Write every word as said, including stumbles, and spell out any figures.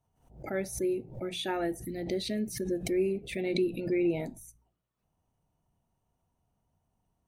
parsley, or shallots in addition to the three Trinity ingredients.